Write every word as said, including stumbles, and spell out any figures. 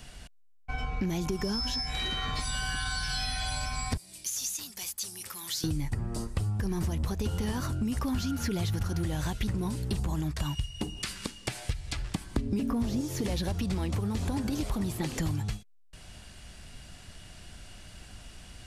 Mal de gorge? Sucez une pastille Mucoangine. Comme un voile protecteur, Mucoangine soulage votre douleur rapidement et pour longtemps. Mucoangine soulage rapidement et pour longtemps dès les premiers symptômes.